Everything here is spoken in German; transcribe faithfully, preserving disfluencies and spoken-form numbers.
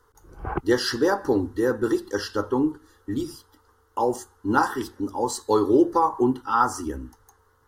Der Schwerpunkt der Berichterstattung liegt auf Nachrichten aus Europa und Asien.